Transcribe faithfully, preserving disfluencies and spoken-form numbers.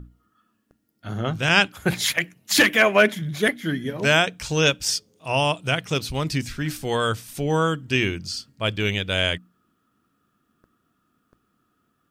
Uh-huh. That check check out my trajectory, yo. That clips all that clips one, two, three, four, four dudes by doing it diagonal.